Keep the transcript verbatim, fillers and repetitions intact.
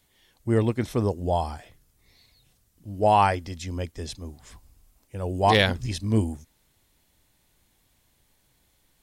We are looking for the why. Why did you make this move? You know, why yeah. these move?